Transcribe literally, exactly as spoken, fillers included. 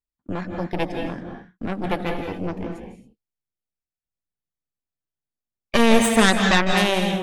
más concreto, más, más burocrático, como te dices. Exactamente.